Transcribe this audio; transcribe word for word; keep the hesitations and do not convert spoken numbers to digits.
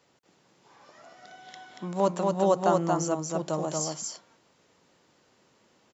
Вот вот вот оно запуталось.